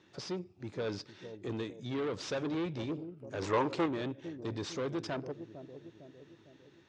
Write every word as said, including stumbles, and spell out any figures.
because in the year of seventy A D, as Rome came in, they destroyed the temple.